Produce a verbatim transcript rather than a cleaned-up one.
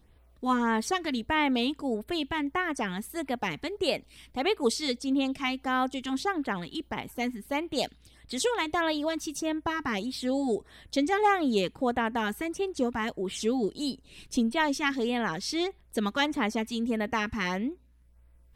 哇，上个礼拜美股费半大涨了四个百分点，台北股市今天开高，最终上涨了一百三十三点，指数来到了一万七千八百一十五，成交量也扩大到三千九百五十五亿。请教一下何燕老师，怎么观察一下今天的大盘？